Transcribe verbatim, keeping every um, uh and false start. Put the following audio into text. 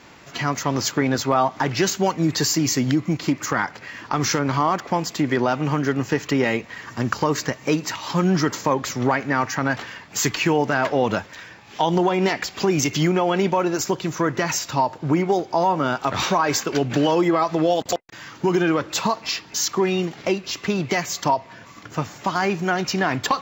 counter on the screen as well. I just want you to see so you can keep track. I'm showing a hard quantity of eleven fifty-eight and close to eight hundred folks right now trying to secure their order. On the way next, please, if you know anybody that's looking for a desktop, we will honour a price that will blow you out the water. We're going to do a touch screen H P desktop for five ninety-nine. Touch